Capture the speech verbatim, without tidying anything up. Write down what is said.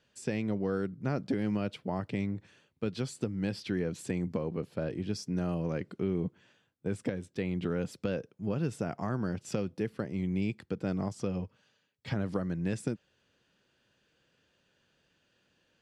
saying a word, not doing much, walking, but just the mystery of seeing Boba Fett. You just know, like, ooh, this guy's dangerous. But what is that armor? It's so different, unique, but then also kind of reminiscent.